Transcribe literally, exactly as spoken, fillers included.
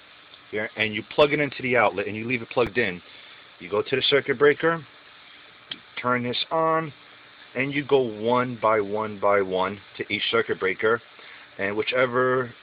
here, and you plug it into the outlet and you leave it plugged in. You go to the circuit breaker, turn this on, and you go one by one by one to each circuit breaker, and whichever